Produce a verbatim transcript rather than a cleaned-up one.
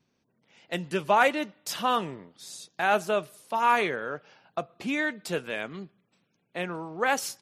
And divided tongues as of fire appeared to them and rested